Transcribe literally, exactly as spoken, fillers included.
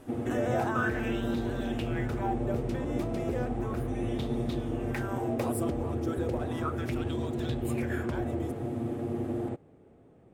As I walk through the valley of the shadow of death, enemies